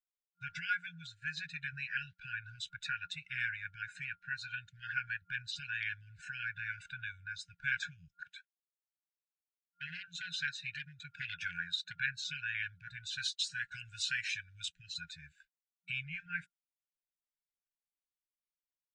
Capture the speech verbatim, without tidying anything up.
The driver was visited in the Alpine hospitality area by F I A President Mohammed bin Salem on Friday afternoon as the pair talked. Alonso says he didn't apologize to bin Salem but insists their conversation was positive. He knew I